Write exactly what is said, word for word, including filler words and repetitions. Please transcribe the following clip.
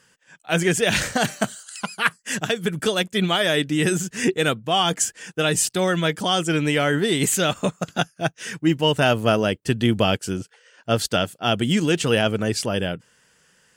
I was going to say, I've been collecting my ideas in a box that I store in my closet in the R V. So we both have uh, like to-do boxes of stuff. Uh, but you literally have a nice slide out.